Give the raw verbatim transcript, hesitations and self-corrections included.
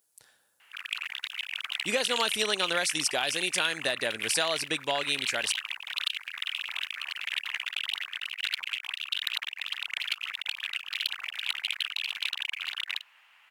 You guys know my feeling on the rest of these guys. Anytime that Devin Vassell has a big ball game, you try to...